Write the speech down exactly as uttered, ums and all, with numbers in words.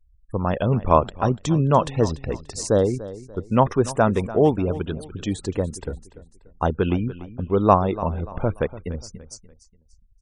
For my own part, I do not hesitate to say that notwithstanding all the evidence produced against her, I believe and rely on her perfect innocence.